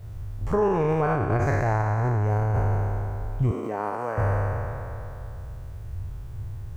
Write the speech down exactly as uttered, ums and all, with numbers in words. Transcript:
พรุ่งนี้วันราชการหยุดยาว